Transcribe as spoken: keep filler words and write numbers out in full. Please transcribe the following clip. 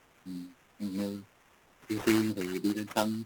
Ừ. Như ưu tiên thì đi lên sân